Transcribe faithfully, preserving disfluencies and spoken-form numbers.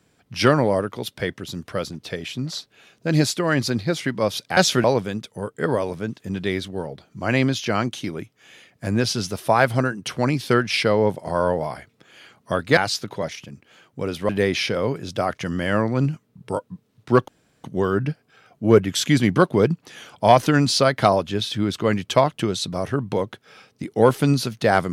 journal articles, papers, and presentations. Then historians and history buffs ask for relevant or irrelevant in today's world. My name is John Keeley, and this is the five hundred twenty-third show of R O I. Our guest asked the question. What is today's show is Doctor Marilyn Brookwood, Wood, excuse me, Brookwood, author and psychologist, who is going to talk to us about her book, The Orphans of Davenport.